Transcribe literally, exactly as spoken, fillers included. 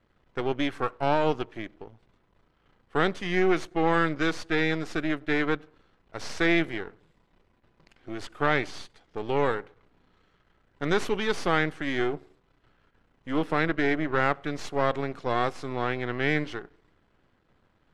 that will be for all the people. For unto you is born this day in the city of David a Savior, who is Christ the Lord. And this will be a sign for you. You will find a baby wrapped in swaddling cloths and lying in a manger.